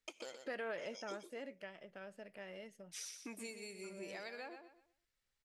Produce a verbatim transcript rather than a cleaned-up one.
Pero estaba cerca, estaba cerca de eso. Sí, sí, A sí, sí, ¿a ver, verdad?